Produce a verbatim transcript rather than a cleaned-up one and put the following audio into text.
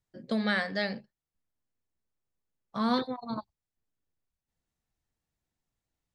动漫，但哦